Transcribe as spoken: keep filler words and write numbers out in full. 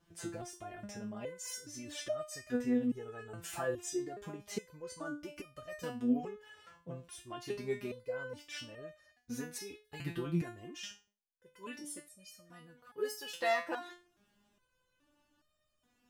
zu Gast bei Antenne Mainz. Sie ist Staatssekretärin hier in Rheinland-Pfalz. In der Politik muss man dicke Bretter bohren und manche Dinge gehen gar nicht schnell. Sind Sie ein geduldiger Mensch? Geduld ist jetzt nicht so meine größte Stärke.